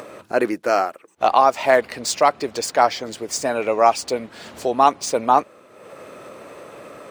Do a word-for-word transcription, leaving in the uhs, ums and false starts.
a evitar. I've had constructive discussions with Senator Ruston for months and months.